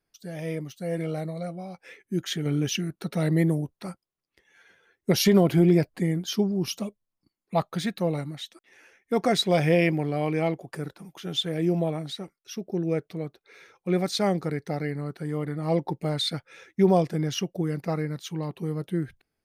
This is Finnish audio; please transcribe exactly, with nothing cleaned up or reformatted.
ja heimosta erillään olevaa yksilöllisyyttä tai minuutta. Jos sinut hyljättiin suvusta, lakkasit olemasta. Jokaisella heimolla oli alkukertomuksensa ja Jumalansa. Sukuluettelot olivat sankaritarinoita, joiden alkupäässä jumalten ja sukujen tarinat sulautuivat yhteen.